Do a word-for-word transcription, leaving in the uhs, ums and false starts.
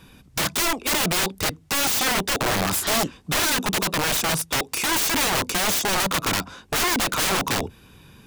物件選びを徹底しようと思います。はい、どういうことかと申しますと、きゅう種類の犬種の中から何で買うのかを